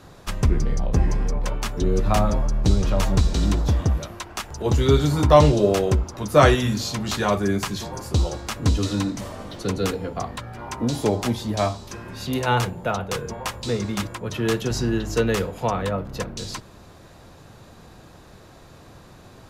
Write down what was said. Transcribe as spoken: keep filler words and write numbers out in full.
最美好的原因的。我觉得它有点像是你的日记一样。我觉得就是当我不在意嘻不嘻哈这件事情的时候，你就是真正的 hip hop， 无所不嘻哈。嘻哈很大的魅力，我觉得就是真的有话要讲的时候。